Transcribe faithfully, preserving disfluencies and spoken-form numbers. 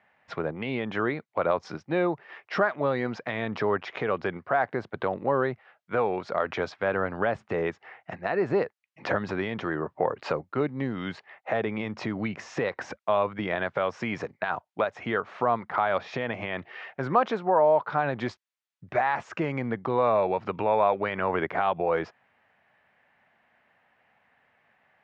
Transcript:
with a knee injury. What else is new? Trent Williams and George Kittle didn't practice, but don't worry. Those are just veteran rest days, and that is it in terms of the injury report. So good news heading into week six of the N F L season. Now, let's hear from Kyle Shanahan. As much as we're all kind of just basking in the glow of the blowout win over the Cowboys,